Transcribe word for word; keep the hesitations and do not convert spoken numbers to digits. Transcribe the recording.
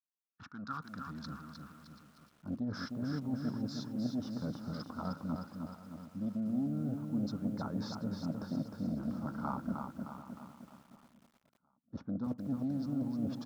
Ich bin dort gewesen, an der Stelle, wo wir uns Ewigkeit versprachen, liegen nun unsere Geister in Tretinen vergraben. Ich bin dort gewesen, wo nicht